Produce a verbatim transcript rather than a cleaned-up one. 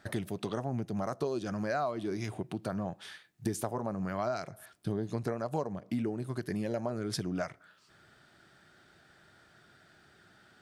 que el fotógrafo me tomara todo, ya no me daba. Y yo dije, jueputa, no, de esta forma no me va a dar. Tengo que encontrar una forma. Y lo único que tenía en la mano era el celular.